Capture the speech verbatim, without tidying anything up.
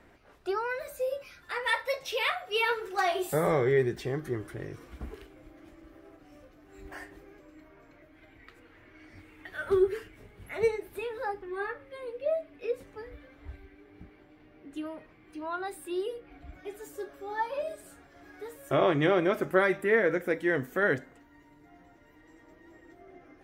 Do you want to see? I'm at the champion place. Oh, you're the champion place. Oh, and it seems like my finger is fun. Do you do you want to see? It's a surprise. This oh no, no surprise there. It looks like you're in first.